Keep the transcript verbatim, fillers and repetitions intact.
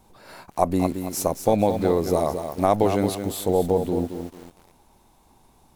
aby sa pomodlil za náboženskú slobodu,